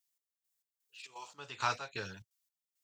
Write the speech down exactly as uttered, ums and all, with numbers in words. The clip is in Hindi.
शो ऑफ में दिखाता क्या है?